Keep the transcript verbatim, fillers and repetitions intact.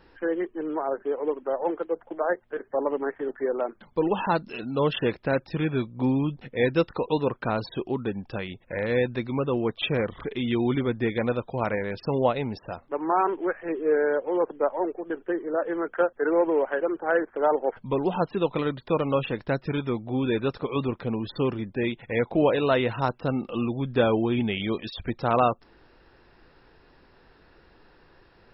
sheegay in maaragtay cudurka daacuunka dad ku dhacay isbitaalada meesha ku yaalaan. Bal waxaad noo sheegtaa tirada guud ee dadka cudurkaasi u dhintay ee degmada Wajeer iyo weliba deegaanada ku hareeraysan waa imisa? Dhammaan wixii cudurka daacuun ku dhintay ilaa imika tiradoodu waxay dhan tahay sagaal qof. Bal waxaad sidoo kale doctor noo sheegtaa tirada guud ee dadka cudurkan uu soo riday ee kuwa ilaa iyo haatan lagu daaweynayo isbitaalaad